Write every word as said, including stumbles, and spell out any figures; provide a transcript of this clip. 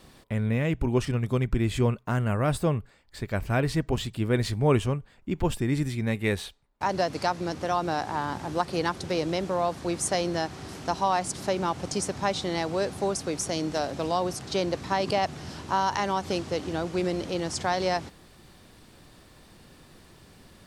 Η νέα Υπουργός Κοινωνικών Υπηρεσιών Άννα Ράστον ξεκαθάρισε πως η κυβέρνηση Μόρισον υποστηρίζει τις γυναίκες. Under the government that I'm a, uh, I'm lucky enough to be a member of, we've seen the, the highest female participation in our workforce. We've seen the, the lowest gender pay gap, uh, and I think that, you know, women in Australia